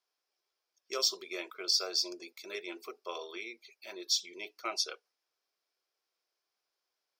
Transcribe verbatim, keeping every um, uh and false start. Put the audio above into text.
He also began criticizing the Canadian Football League and its unique concept.